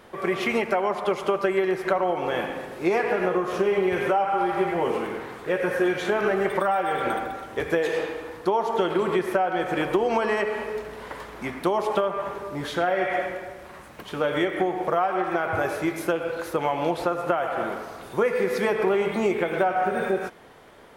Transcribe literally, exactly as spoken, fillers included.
По причине того, что что-то ели скоромное. И это нарушение заповеди Божией. Это совершенно неправильно. Это то, что люди сами придумали, и то, что мешает человеку правильно относиться к самому Создателю. В эти светлые дни, когда открыто